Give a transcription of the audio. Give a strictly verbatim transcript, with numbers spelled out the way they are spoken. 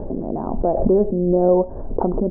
right now, but there's no pumpkin